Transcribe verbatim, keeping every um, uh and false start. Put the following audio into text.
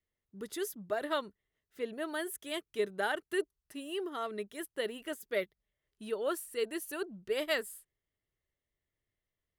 بہٕ چھس برہم فلمہ منٛز کینٛہہ کردار تہٕ تھیم ہاونہٕ کس طریقس پیٹھ۔ یہ اوس سیٚد سیوٚد بے حیس۔